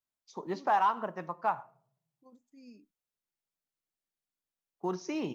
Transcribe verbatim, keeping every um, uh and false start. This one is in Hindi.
जिस पे आराम करते पक्का? कुर्सी। कुर्सी